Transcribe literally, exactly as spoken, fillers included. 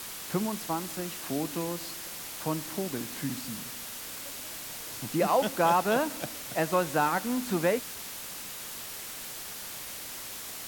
fünfundzwanzig Fotos von Vogelfüßen. Die Aufgabe, er soll sagen, zu welchem